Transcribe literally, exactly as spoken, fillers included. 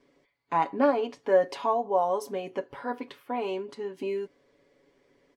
At night, the tall walls made the perfect frame to view